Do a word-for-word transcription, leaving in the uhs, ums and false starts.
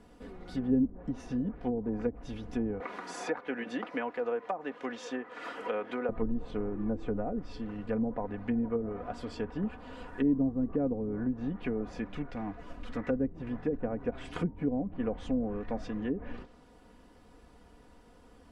qui viennent ici pour des activités euh, certes ludiques, mais encadrées par des policiers euh, de la police euh, nationale, ici également par des bénévoles euh, associatifs. Et dans un cadre euh, ludique, euh, c'est tout un, tout un tas d'activités à caractère structurant qui leur sont euh, enseignées.